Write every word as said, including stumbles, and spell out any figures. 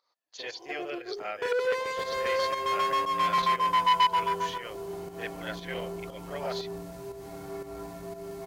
Gestió de les dades que consisteix en la recopilació, producció, depuració i comprovació.